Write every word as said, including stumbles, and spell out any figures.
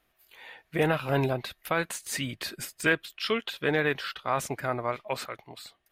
Wer nach Rheinland-Pfalz zieht, ist selbst schuld, wenn er den Straßenkarneval aushalten muss.